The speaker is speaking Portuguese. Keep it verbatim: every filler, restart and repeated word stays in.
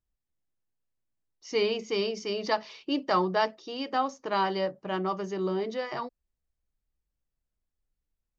Sim, sim, sim, já então, daqui da Austrália pra Nova Zelândia é um